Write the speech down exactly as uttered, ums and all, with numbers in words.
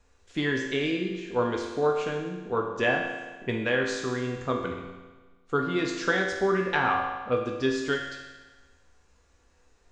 fears age or misfortune or death in their serene company, for he is transported out of the district